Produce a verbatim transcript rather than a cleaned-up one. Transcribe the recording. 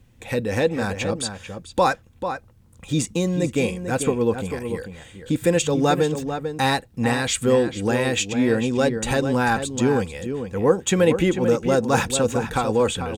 head-to-head, head-to-head matchups, matchups, but but he's in the game. In the That's game. what we're looking, at, what we're looking at here. He finished eleventh at Nashville, Nashville last year, and he led ten laps doing it. There weren't too many people that led laps other than Kyle Larson.